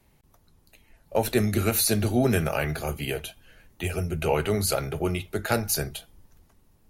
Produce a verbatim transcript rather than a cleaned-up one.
Auf dem Griff sind Runen eingraviert, deren Bedeutung Sandro nicht bekannt sind.